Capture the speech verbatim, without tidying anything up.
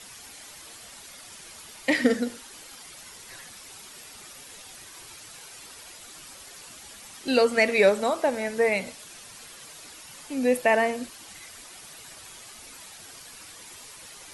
Los nervios, ¿no? También de, de estar ahí.